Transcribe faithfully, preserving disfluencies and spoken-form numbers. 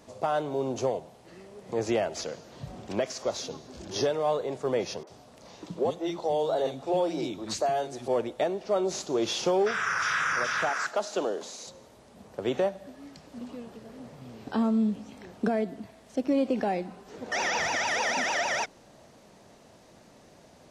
Panmunjom is the answer. Next question. General information. What do you call an employee who stands before the entrance to a show that attracts customers? Cavite? Um, guard. Security guard.